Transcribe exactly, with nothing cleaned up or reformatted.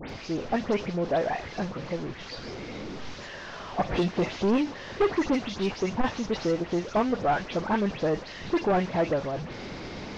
See, I'm taking more direct. I'm going to route. Option fifteen. Look at introducing passenger services on the branch from Ammanford to Gwaun Caergyron.